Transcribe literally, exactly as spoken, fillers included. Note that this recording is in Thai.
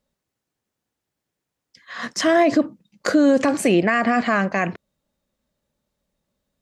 ใช่ คือ คือทั้งสีหน้าท่าทางการ